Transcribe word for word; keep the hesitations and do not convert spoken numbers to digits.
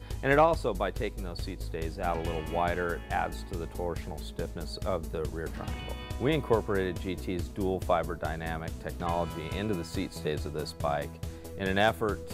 And it also, by taking those seat stays out a little wider, it adds to the torsional stiffness of the rear triangle. We incorporated G T's dual fiber dynamic technology into the seat stays of this bike in an effort